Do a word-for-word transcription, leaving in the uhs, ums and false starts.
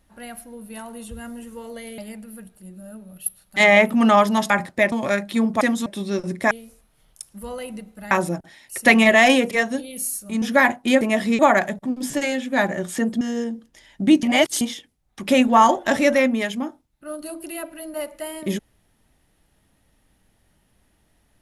praia fluvial e jogamos vôlei. É divertido, eu gosto É também. como nós, nós parque perto, aqui um parque, temos um de, de E vôlei de praia. casa, que tem Sim, areia, rede, e isso. nos jogar. E eu tenho a rede. Agora, comecei a jogar recentemente beach tennis, porque é igual, a rede é a mesma. Pronto, eu queria aprender E ténis.